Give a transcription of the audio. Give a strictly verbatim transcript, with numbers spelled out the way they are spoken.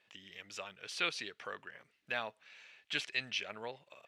the Amazon Associate Program. Now, just in general, uh,